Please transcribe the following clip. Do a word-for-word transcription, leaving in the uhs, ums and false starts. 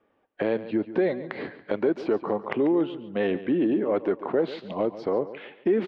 And you think, and that's your conclusion maybe, or the question also, if